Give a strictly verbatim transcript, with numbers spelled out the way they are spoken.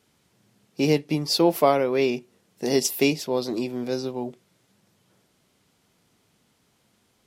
He had been so far away that his face wasn't even visible.